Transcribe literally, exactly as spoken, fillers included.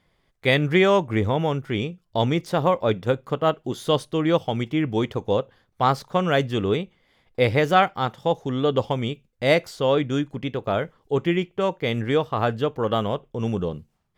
কেন্দ্ৰীয় গৃহমন্ত্ৰী অমিত শ্বাহৰ অধ্যক্ষতাত উচ্চস্তৰীয় সমিতিৰ বৈঠকত পাঁচখন ৰাজ্যলৈ এহেজাৰ আঠশ ষোল্ল দশমিক এক ছয় দুই কোটি টকাৰ অতিৰিক্ত কেন্দ্ৰীয় সাহায্য প্ৰদানত অনুমোদন